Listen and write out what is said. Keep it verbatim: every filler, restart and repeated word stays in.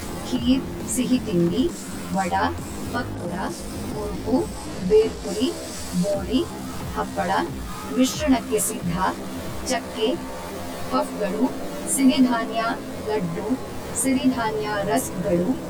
ಖೀರ್, ಸಿಹಿ ತಿಂಡಿ, ವಡ, ಪಕ್ಕುಡ, ಮುರುಕು, ಬೇರ್ಪುರಿ, ಬೋಳಿ, ಹಪ್ಪಳ, ಮಿಶ್ರಣಕ್ಕೆ ಸಿದ್ಧ, ಚಕ್ಕೆ, ಪಫ್ಗಳು, ಸಿರಿಧಾನ್ಯ ಲಡ್ಡು, ಸಿರಿಧಾನ್ಯ ರಸ್ಕ್ಗಳು,